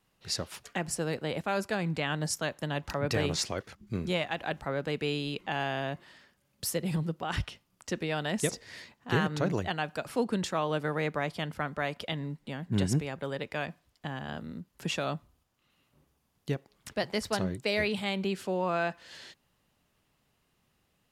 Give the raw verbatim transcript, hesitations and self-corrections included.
yourself. Absolutely. If I was going down a slope, then I'd probably down a slope. Mm. Yeah, I'd, I'd probably be uh, sitting on the bike, to be honest. Yep. Yeah, um, totally. And I've got full control over rear brake and front brake, and you know, just mm-hmm. be able to let it go, um, for sure. Yep. But this one, so, very yeah. handy for